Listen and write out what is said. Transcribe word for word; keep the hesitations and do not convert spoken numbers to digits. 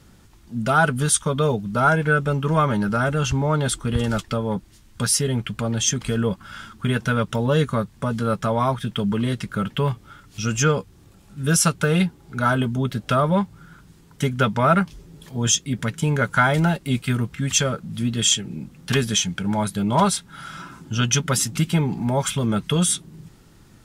dar visko daug, dar yra bendruomenė, dar yra žmonės, kurie eina tavo pasirinktų panašių kelių, kurie tave palaiko, padeda tau augti, tobulėti kartu. Žodžiu, visa tai gali būti tavo tik dabar už ypatingą kainą iki rugpjūčio trisdešimt pirmos dienos. Žodžiu, pasitikim mokslo metus,